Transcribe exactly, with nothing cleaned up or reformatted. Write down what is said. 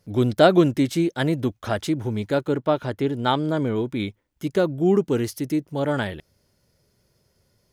गुंतागुंतीची आनी दुख्खाची भुमिका करपा खातीर नामना मेळोवपी, तिका गूढ परिस्थितींत मरण आयलें.